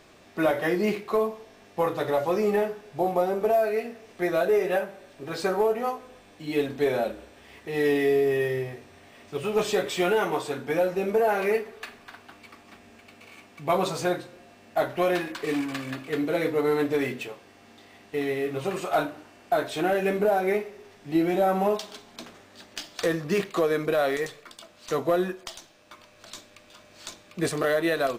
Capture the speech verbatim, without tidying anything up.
placa y disco, portacrapodina, bomba de embrague, pedalera, reservorio y el pedal. Eh, nosotros si accionamos el pedal de embrague, vamos a hacer actuar el, el embrague propiamente dicho. Eh, nosotros al accionar el embrague liberamos el disco de embrague, lo cual desembragaría el auto.